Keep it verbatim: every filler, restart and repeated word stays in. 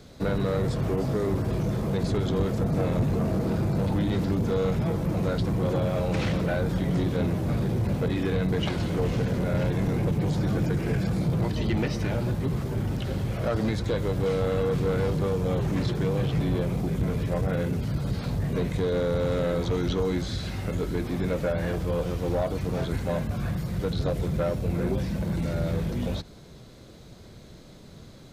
Men gesproken, ik denk sowieso heeft dat uh, een goede invloed, uh, want hij is toch wel uh, een leiderfiguur en bij iedereen een beetje gesproken en uh, ik denk dat dat positief effect heeft. Word je gemist hè, aan de ploeg? Ja, gemist, kijk, we hebben, we hebben heel veel uh, goede spelers die uh, goed kunnen vervangen en ik denk uh, sowieso is, en dat weet iedereen, dat hij heel veel, heel veel waarde voor ons heeft, maar dat is altijd bij op het moment. En, uh,